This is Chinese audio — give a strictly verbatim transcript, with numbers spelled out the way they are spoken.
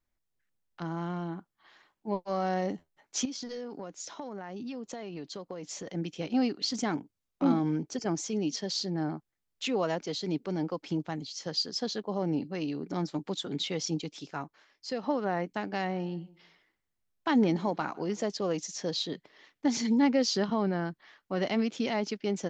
啊，我其实我后来又再有做过一次 M B T I，因为是这样，嗯嗯，这种心理测试呢，据我了解是你不能够频繁的去测试，测试过后你会有那种不准确性就提高，所以后来大概半年后吧，我又再做了一次测试，但是那个时候呢，我的 M B T I 就变成